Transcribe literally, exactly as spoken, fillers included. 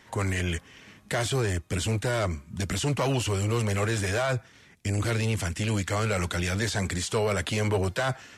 con el caso de presunta de presunto abuso de unos menores de edad en un jardín infantil ubicado en la localidad de San Cristóbal, aquí en Bogotá.